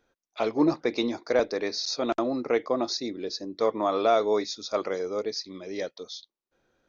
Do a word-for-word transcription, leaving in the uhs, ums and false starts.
Algunos pequeños cráteres son aún reconocibles en torno al lago y sus alrededores inmediatos.